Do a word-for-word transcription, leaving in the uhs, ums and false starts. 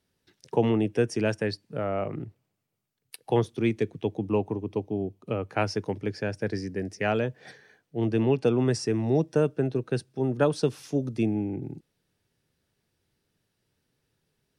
comunitățile astea uh, construite cu tot cu blocuri, cu tot cu uh, case complexe astea rezidențiale, unde multă lume se mută pentru că spun vreau să fug din